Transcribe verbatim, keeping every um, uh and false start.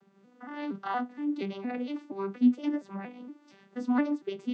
I'm up and getting ready for P T this morning. This morning's P T